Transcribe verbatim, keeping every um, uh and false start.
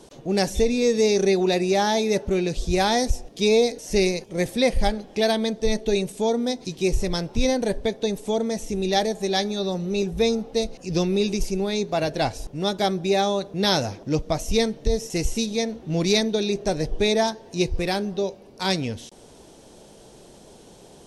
una serie de irregularidades y desprolijidades que se reflejan claramente en estos informes y que se mantienen respecto a informes similares del año dos mil veinte y dos mil diecinueve y para atrás. No ha cambiado nada. Los pacientes se siguen muriendo en listas de espera y esperando años.